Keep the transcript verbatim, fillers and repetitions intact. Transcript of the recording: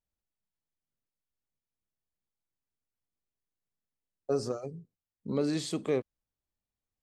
Azar. Mas isto o quê?